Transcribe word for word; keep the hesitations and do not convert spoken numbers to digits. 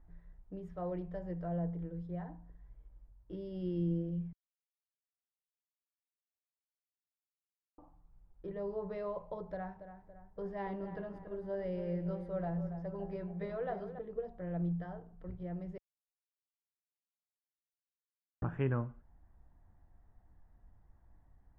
mis favoritas de toda la trilogía. Y, y luego veo otra, o sea, en un transcurso de dos horas. O sea, como que veo las dos películas para la mitad porque ya me sé. Imagino.